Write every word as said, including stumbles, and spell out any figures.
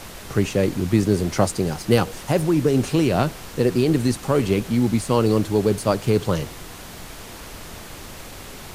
Appreciate your business and trusting us. Now, have we been clear that at the end of this project, you will be signing on to a website care plan?